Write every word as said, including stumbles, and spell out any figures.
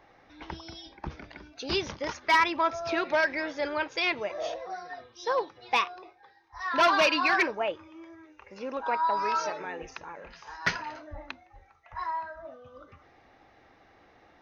Jeez, this fatty wants two burgers and one sandwich. So fat. No, lady, you're gonna wait. Because you look like the recent Miley Cyrus.